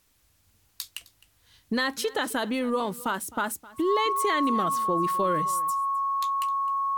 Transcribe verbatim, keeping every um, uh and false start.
Na cheetah sabi run fast pass plenty animals for we forest.